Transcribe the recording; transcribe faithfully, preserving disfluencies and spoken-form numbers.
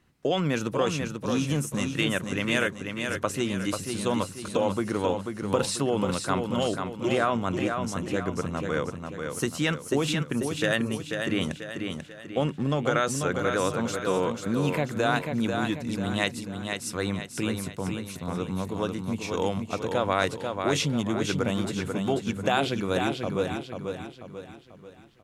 Он, между прочим, между прочим единственный единственный тренер Премьер Лиги за последние десять сезонов, кто обыгрывал Барселону на Камп Ноу и Реал Мадрид на Сантьяго Бернабеу. Сетьен очень принципиальный тренер. Он много раз говорил о том, что никогда не будет изменять своим принципам, что надо много владеть мячом, атаковать, очень не любит оборонительный футбол и даже говорил об этом.